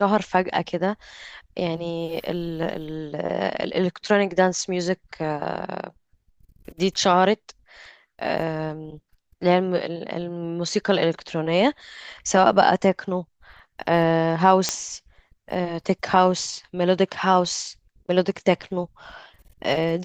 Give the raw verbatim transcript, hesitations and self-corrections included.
ظهر فجأة كده. يعني ال ال الالكترونيك دانس ميوزك دي اتشهرت، آم، اللي هي الم- ال- الموسيقى الإلكترونية، سواء بقى تكنو، آه، هاوس، آه، تك هاوس، ميلوديك هاوس، ميلوديك تكنو. آه،